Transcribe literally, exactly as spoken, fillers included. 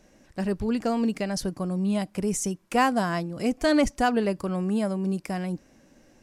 La República Dominicana, su economía crece cada año. Es tan estable la economía dominicana